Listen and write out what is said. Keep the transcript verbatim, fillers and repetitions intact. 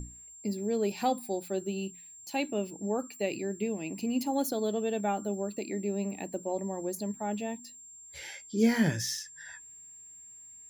is really helpful for the type of work that you're doing. Can you tell us a little bit about the work that you're doing at the Baltimore Wisdom Project? Yes.